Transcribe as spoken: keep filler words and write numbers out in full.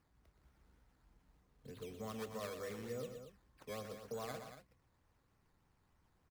is the Wonder Bar Radio, twelve o'clock.